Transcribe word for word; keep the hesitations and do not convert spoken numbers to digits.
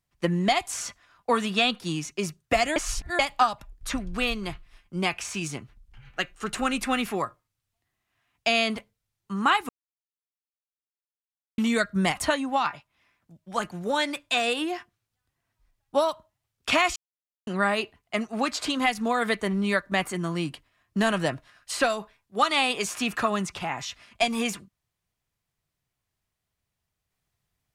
the Mets or the Yankees is better set up to win next season, like for twenty twenty-four. And my vote is New York Mets. Tell you why. Like one A, well, cash, right? And which team has more of it than the New York Mets in the league? None of them. So one A is Steve Cohen's cash. And his